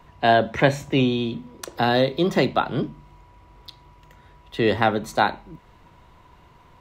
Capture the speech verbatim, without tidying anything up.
uh, press the uh, intake button to have it start.